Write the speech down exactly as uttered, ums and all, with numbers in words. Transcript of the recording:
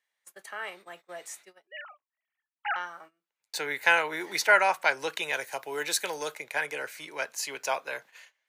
it's the time. Like, let's do it now. Um, so we kind of, we, we start off by looking at a couple. We were just going to look and kind of get our feet wet, see what's out there.